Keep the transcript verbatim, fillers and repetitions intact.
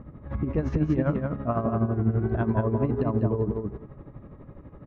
You can see here, uh, I'm already downloaded